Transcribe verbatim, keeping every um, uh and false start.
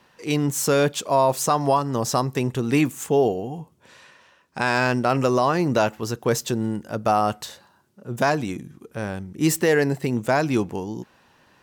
in search of someone or something to live for. And underlying that was a question about value. Um, is there anything valuable?